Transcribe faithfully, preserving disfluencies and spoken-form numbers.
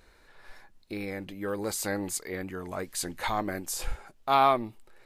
and your listens and your likes and comments. Um,